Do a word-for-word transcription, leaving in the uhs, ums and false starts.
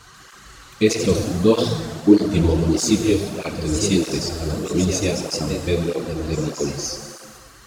Estos dos últimos municipios pertenecientes a la provincia de San Pedro de Macorís.